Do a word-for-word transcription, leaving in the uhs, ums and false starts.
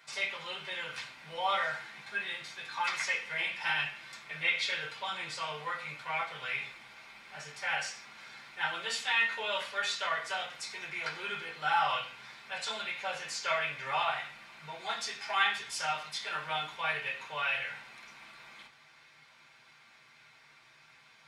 Take a little bit of water and put it into the condensate drain pan and make sure the plumbing's all working properly as a test. Now when this fan coil first starts up, it's going to be a little bit loud. That's only because it's starting dry. But once it primes itself, it's going to run quite a bit quieter.